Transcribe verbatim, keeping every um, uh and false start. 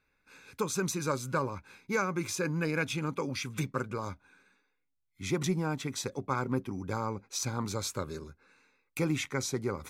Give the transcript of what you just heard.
To jsem si zas dala. Já bych se nejradši na to už vyprdla. Žebřiňáček se o pár metrů dál sám zastavil. Keliška seděla v